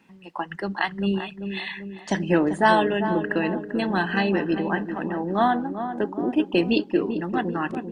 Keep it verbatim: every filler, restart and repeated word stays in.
cái quán cơm Annie ấy. Chẳng hiểu sao luôn, buồn cười lắm. Nhưng mà hay bởi vì đồ ăn họ nấu ngon lắm. Tôi cũng thích cái vị kiểu nó ngọt ngọt ấy.